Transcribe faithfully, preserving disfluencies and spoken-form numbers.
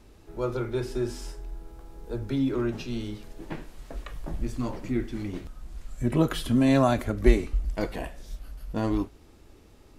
Whether this is a B or a G is not clear to me. It looks to me like a B. Okay. Then we'll